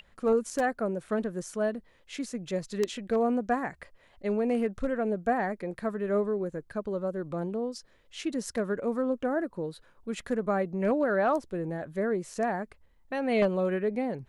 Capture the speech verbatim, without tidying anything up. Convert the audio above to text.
clothes sack on the front of the sled, she suggested it should go on the back, and when they had put it on the back and covered it over with a couple of other bundles, she discovered overlooked articles which could abide nowhere else but in that very sack, and they unloaded again.